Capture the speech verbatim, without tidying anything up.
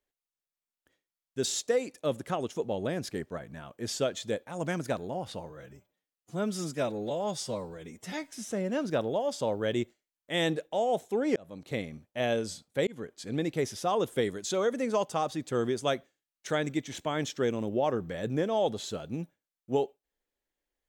The state of the college football landscape right now is such that Alabama's got a loss already. Clemson's got a loss already. Texas A and M's got a loss already. And all three of them came as favorites, in many cases solid favorites. So everything's all topsy-turvy. It's like trying to get your spine straight on a waterbed. And then all of a sudden, well,